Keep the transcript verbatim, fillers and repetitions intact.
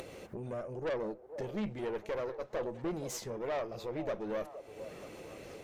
un, un ruolo terribile perché era trattato benissimo, però la sua vita poteva